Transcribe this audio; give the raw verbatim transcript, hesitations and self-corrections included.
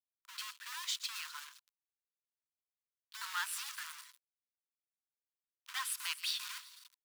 Die Plüschtiere. Nummer sieben. Das Mäppchen.